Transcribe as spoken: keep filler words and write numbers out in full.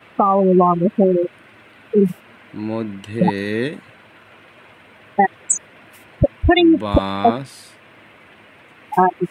follow along with her is মধ্যে putting বাঁশ